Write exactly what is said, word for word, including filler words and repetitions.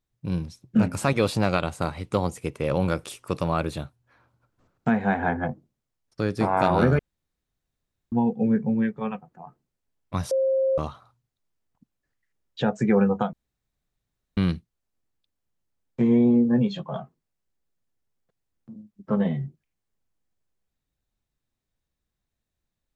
うん。なんかうん。作業しながらさ、ヘッドホンつけて音楽聴くこともあるじゃん。はいはいはいはい。そういう時かああ、俺がな。もう思い、思い浮かばなかったわ。まあ、しか。じゃあ次俺のターン。うん。えー、何にしようかな。えっとね、